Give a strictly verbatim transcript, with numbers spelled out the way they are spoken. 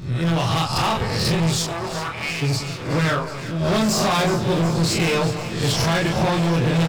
you know, a hot topic in schools where one side of the political scale is trying to call you an